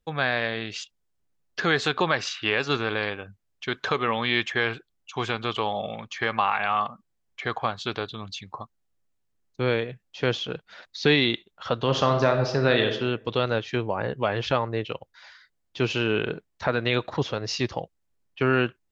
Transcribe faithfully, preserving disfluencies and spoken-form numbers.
购买鞋特别是购买鞋子之类的，就特别容易缺出现这种缺码呀、缺款式的这种情况。对，确实，所以很多商家他现在也是不断的去完完善那种，就是它的那个库存系统，就是